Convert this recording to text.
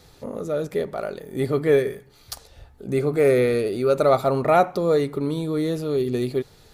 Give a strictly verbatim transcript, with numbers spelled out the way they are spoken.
No, ¿sabes qué? Párale. Dijo que, dijo que iba a trabajar un rato ahí conmigo y eso, y le dije...